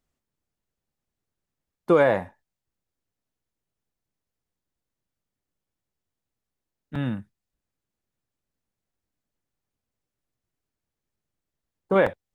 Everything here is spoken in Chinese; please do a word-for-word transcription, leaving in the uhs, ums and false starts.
对，嗯，对。